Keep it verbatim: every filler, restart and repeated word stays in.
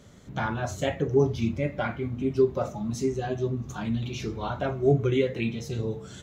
ताना सेट वो जीतें ताकि उनकी जो परफॉर्मेंसेज है, जो फाइनल की शुरुआत है वो बढ़िया तरीके से हो।